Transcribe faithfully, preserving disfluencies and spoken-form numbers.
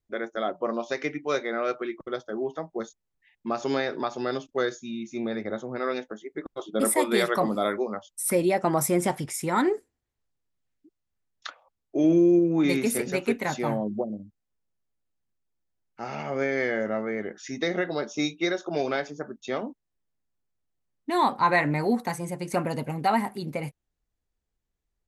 Interestelar, pero no sé qué tipo de género de películas te gustan, pues más o, me, más o menos, pues si, si me dijeras un género en específico, si te ¿Esa podría recomendar algunas. ¿Sería como ciencia ficción? Uy, ¿De qué, se, de qué ficción. Trata? Bueno, a ver, a ver, si te recomend si quieres como una de ciencia ficción. No, a ver, me gusta ciencia ficción, pero te preguntaba Interestelar.